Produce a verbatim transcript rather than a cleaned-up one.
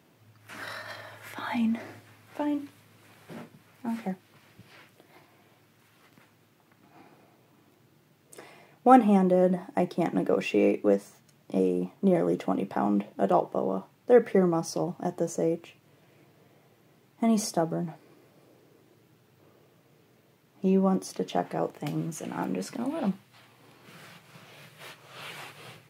Fine. Fine. I don't care. One-handed, I can't negotiate with a nearly twenty pound adult boa. They're pure muscle at this age. And he's stubborn. He wants to check out things, and I'm just going to let him.